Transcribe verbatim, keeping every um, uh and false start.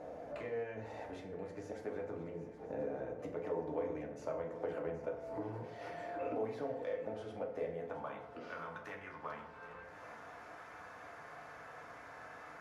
Que, imagina, a música sempre esteve dentro de mim, uh, tipo aquela do Alien, sabem, que depois rebenta. Uhum. Ou isso é como se fosse uma ténia também, uma ténia do bem.